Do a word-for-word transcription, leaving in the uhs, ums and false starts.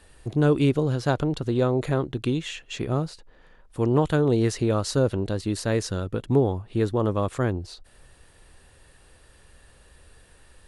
"No evil has happened to the young Count de Guiche?" she asked. "For not only is he our servant, as you say, sir, but more, he is one of our friends."